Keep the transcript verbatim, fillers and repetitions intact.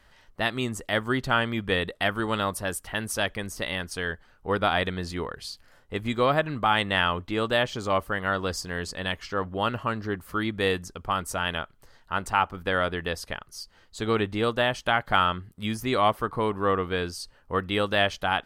That means every time you bid, everyone else has ten seconds to answer or the item is yours. If you go ahead and buy now, Deal Dash is offering our listeners an extra one hundred free bids upon sign up on top of their other discounts. So go to deal dash dot com, use the offer code RotoViz or deal dash dot